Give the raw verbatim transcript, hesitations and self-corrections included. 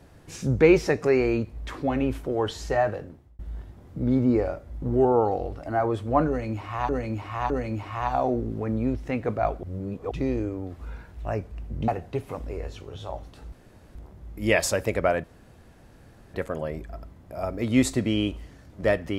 It's basically a twenty-four seven media world, and I was wondering how, how, how when you think about what we do, like, you got it differently as a result. Yes, I think about it differently. Um, it used to be that the